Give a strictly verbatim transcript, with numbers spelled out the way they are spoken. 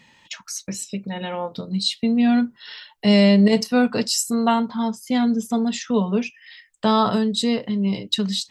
Çok spesifik neler olduğunu hiç bilmiyorum. Ee, network açısından tavsiyem de sana şu olur. Daha önce hani çalıştığın